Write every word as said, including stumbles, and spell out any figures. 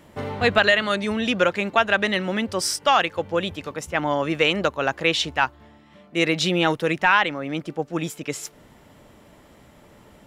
Poi parleremo di un libro che inquadra bene il momento storico-politico che stiamo vivendo, con la crescita dei regimi autoritari, movimenti populisti che